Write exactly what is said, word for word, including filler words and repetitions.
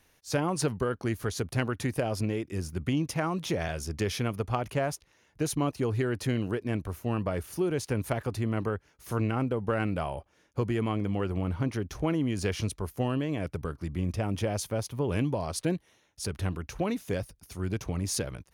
Sounds of Berkeley for September two thousand eight is the Beantown Jazz edition of the podcast. This month, you'll hear a tune written and performed by flutist and faculty member Fernando Brandao. He'll be among the more than one hundred twenty musicians performing at the Berkeley Beantown Jazz Festival in Boston, September twenty-fifth through the twenty-seventh.